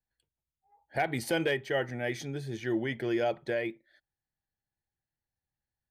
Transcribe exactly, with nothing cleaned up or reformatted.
Happy Sunday, Charger Nation. This is your weekly update.